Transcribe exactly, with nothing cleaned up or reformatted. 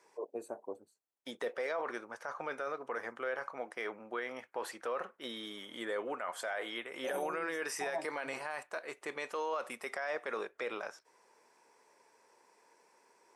esas cosas. Y te pega porque tú me estás comentando que, por ejemplo, eras como que un buen expositor y, y de una, o sea, ir, ir a una universidad que maneja esta, este método a ti te cae, pero de perlas.